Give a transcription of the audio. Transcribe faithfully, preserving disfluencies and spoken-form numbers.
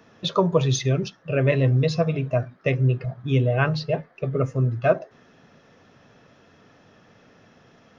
Les composicions revelen més habilitat tècnica i elegància que profunditat.